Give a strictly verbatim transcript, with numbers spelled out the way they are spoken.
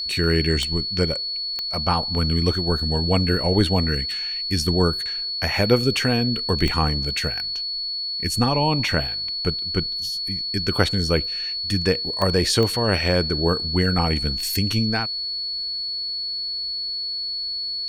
curators that about when we look at work and we're wonder, always wondering, is the work ahead of the trend or behind the trend? It's not on trend, but but the question is like, did they are they so far ahead that we're we're not even thinking that?